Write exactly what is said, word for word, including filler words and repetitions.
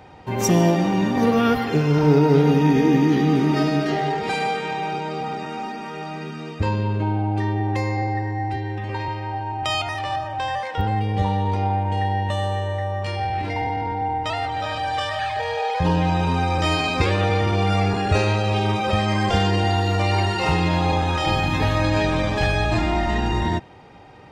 สมรักเอ่